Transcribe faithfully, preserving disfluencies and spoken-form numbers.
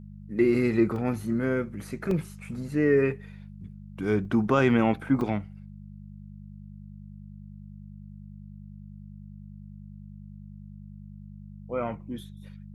Les, les grands immeubles, c'est comme si tu disais euh, Dubaï, mais en plus grand. Ouais, en plus.